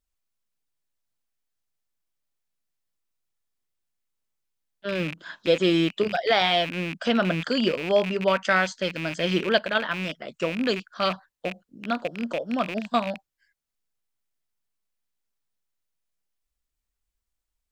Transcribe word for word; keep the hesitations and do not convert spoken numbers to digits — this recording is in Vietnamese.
Ừm, vậy thì tui nghĩ là, ừm, khi mà mình cứ dựa vô Billboard Charts thì tụi mình sẽ hiểu là cái đó là âm nhạc đại chúng đi ha. Ủa, nó cũng cũng mà, đúng hông?